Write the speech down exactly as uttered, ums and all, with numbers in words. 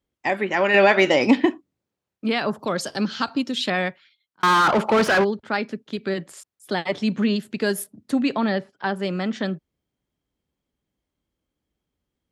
everything. I want to know everything. Yeah, of course. I'm happy to share. Uh, of course, I will try to keep it slightly brief because, to be honest, as I mentioned,